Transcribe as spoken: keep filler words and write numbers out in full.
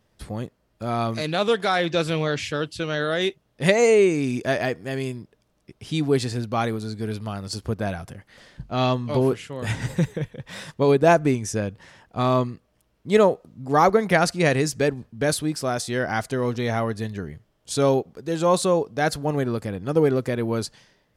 Point. Um, Another guy who doesn't wear shirts, am I right? Hey, I, I, I mean, he wishes his body was as good as mine. Let's just put that out there. Um, oh, but with, for sure. But with that being said, um, you know, Rob Gronkowski had his bed, best weeks last year after O J Howard's injury. So there's also, that's one way to look at it. Another way to look at it was